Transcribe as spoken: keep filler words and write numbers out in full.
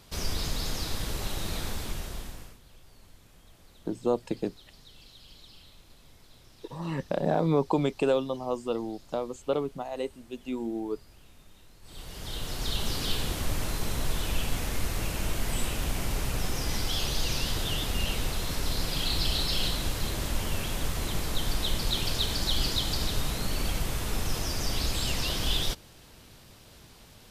بالظبط كده. يا عم كوميك كده، قلنا نهزر وبتاع، بس ضربت معايا لقيت الفيديو.